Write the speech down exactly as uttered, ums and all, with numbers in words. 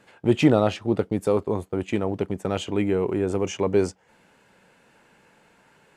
većina naših utakmica, odnosno većina utakmica naše lige je završila bez